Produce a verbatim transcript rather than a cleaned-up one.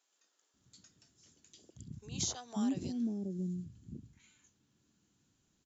миша марвин